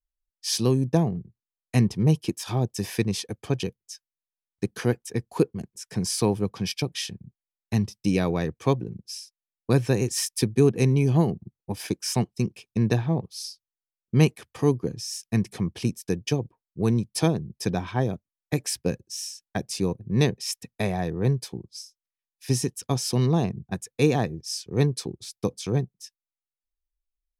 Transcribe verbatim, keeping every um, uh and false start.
slow down, and make it hard to finish a project. The correct equipment can solve your construction and D I Y problems, whether it's to build a new home or fix something in the house. Make progress and complete the job when you turn to the higher experts at your nearest A I rentals. Visit us online at a i s rentals dot rent.